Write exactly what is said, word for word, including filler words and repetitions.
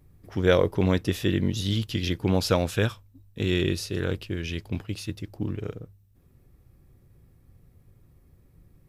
découvert comment étaient faites les musiques et que j'ai commencé à en faire. Et c'est là que j'ai compris que c'était cool.